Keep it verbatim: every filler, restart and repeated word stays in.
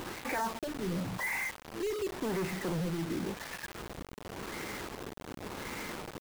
que elas sabiam. E que coisas foram resolvidas?